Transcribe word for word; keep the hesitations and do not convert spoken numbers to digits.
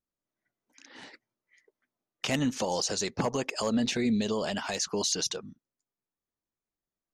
Cannon Falls has a public elementary, middle, and high school system.